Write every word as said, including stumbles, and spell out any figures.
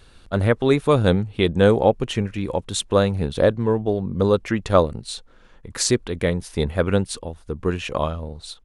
Unhappily for him, he had no opportunity of displaying his admirable military talents, except against the inhabitants of the British Isles.